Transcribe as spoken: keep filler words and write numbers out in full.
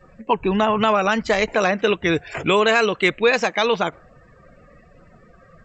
Porque una, una avalancha esta, la gente lo que logra, lo que puede sacarlos a